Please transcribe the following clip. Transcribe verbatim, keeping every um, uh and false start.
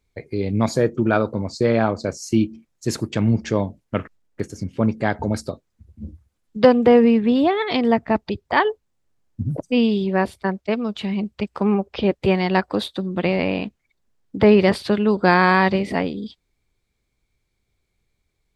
Eh, no sé de tu lado cómo sea, o sea, sí se escucha mucho la orquesta sinfónica, ¿cómo es todo? Donde vivía, en la capital, Ujú. sí, bastante, mucha gente como que tiene la costumbre de, de ir a estos lugares ahí.